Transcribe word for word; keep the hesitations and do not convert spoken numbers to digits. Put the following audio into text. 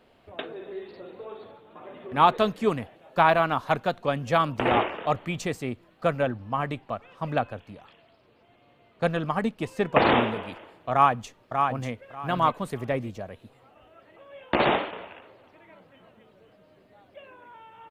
इन आतंकियों ने कायराना हरकत को अंजाम दिया और पीछे से कर्नल माडिक पर हमला कर दिया। कर्नल माडिक के सिर पर गोली लगी और आज, आज उन्हें नम आंखों से विदाई दी जा रही है।